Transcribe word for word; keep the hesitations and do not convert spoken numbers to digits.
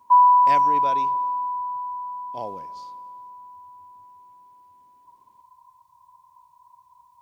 Everybody, always.